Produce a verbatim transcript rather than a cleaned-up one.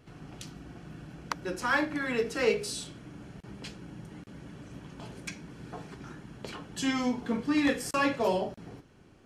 the time period it takes to complete its cycle